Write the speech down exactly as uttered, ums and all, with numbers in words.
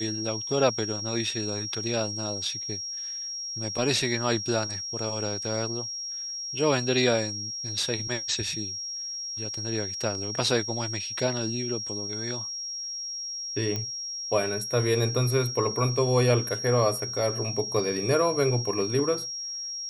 la autora, pero no dice la editorial, nada, así que me parece que no hay planes por ahora de traerlo. Yo vendría en, en seis meses y ya tendría que estar. Lo que pasa es que como es mexicano el libro, por lo que veo. Sí, bueno, está bien. Entonces, por lo pronto voy al cajero a sacar un poco de dinero, vengo por los libros